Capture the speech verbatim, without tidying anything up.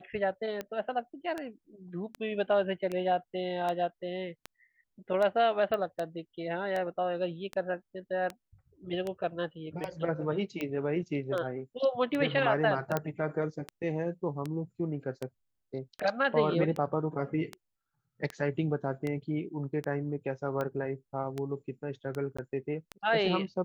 से जाते हैं तो ऐसा लगता है कि यार धूप में भी बताओ ऐसे चले जाते हैं आ जाते हैं। थोड़ा सा वैसा लगता है देख के, हाँ यार बताओ अगर ये कर सकते हैं तो यार मेरे को करना चाहिए कुछ बस ना बस कुछ। वही चीज है, वही चीज है हाँ, भाई। वो जब मोटिवेशन हमारे आता है अंदर। माता पिता कर सकते हैं तो हम लोग क्यों नहीं कर सकते। करना और चाहिए मेरे भाई। पापा तो काफी एक्साइटिंग बताते हैं कि उनके टाइम में कैसा वर्क लाइफ था, वो लोग कितना स्ट्रगल करते थे। वैसे भाई हम सब